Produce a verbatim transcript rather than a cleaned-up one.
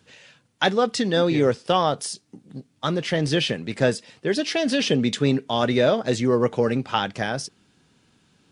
I'd love to know your thoughts on the transition, because there's a transition between audio as you are recording podcasts